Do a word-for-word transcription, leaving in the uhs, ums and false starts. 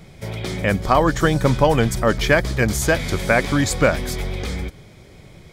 And powertrain components are checked and set to factory specs.